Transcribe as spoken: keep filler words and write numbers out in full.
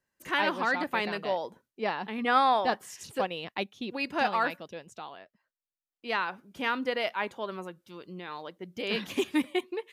kind of hard to find the gold. It. Yeah. I know. That's so funny. I keep we put telling our, Michael to install it. Yeah. Cam did it. I told him, I was like, do it now. Like the day it came in,